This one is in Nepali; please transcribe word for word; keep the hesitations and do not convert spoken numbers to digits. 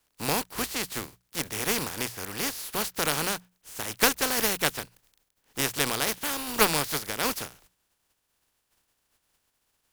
म खुसी छु कि धेरै मानिसहरूले स्वस्थ रहन साइकल चलाइरहेका छन्। यसले मलाई राम्रो महसुस गराउँछ।